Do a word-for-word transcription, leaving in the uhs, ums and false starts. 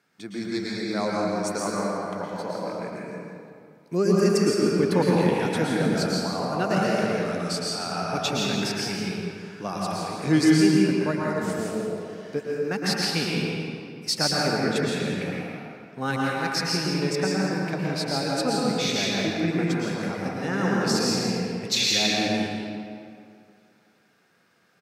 To be living in Melbourne is the other problem. Well, it, it's good. We're talking here. I totally understand. Well, another haircut artist, uh, watching Max King last week, who's in a great run before. But Max King is starting to get a Richmond haircut. Like, Max King, there's kind of a couple of started, it's not a bit shaggy, pretty much wake up, but now we're seeing it's shaggy.